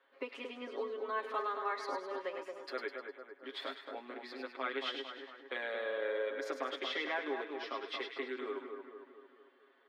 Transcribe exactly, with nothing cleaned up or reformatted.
Beklediğiniz oyunlar falan varsa onları da yazın. Tabii, lütfen. Onları bizimle paylaşın. Ee, mesela başka şeyler de olabilir şu anda. Chat'te görüyorum.